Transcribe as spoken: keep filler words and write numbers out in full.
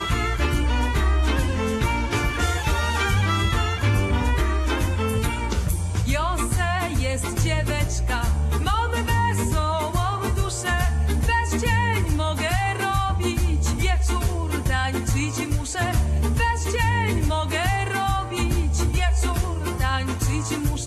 Jest dzieweczka, mam wesołą duszę, bez dzień mogę robić, wieczór tańczyć muszę, bez dzień mogę robić, wieczór tańczyć muszę.